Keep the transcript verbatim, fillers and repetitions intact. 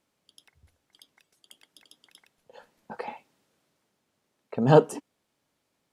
Okay. Come out